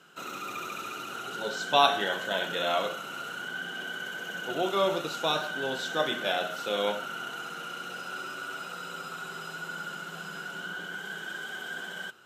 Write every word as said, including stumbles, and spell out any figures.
There's a little spot here I'm trying to get out. But we'll go over the spots with a little scrubby pad, so...